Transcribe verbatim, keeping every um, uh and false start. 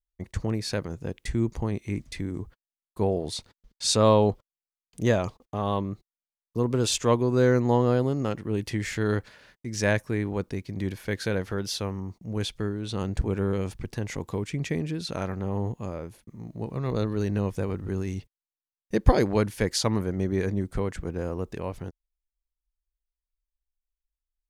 ranked twenty-seventh at two point eight two goals. So, yeah, um, a little bit of struggle there in Long Island. Not really too sure exactly what they can do to fix it. I've heard some whispers on Twitter of potential coaching changes. I don't know. Uh, I don't really know if that would really... It probably would fix some of it. Maybe a new coach would uh, let the offense